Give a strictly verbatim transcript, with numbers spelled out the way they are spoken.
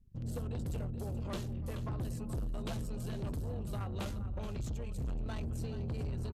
So this jerk won't hurt if I listen to the lessons and the rules I learned on these streets for nineteen years.